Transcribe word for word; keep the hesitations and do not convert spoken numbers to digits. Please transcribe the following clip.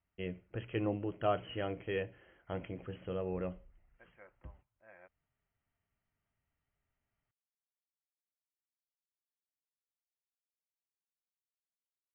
e perché non buttarsi anche, anche in questo lavoro? Eh certo, eh,